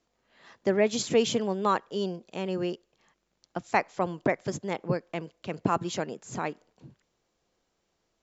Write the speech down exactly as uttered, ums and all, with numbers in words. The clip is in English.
The registration will not in any way affect from Breakfast Network and can publish on its site